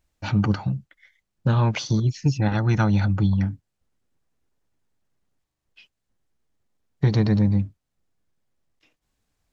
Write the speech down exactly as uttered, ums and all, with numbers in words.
很不同，然后皮吃起来味道也很不一样。对对对对对。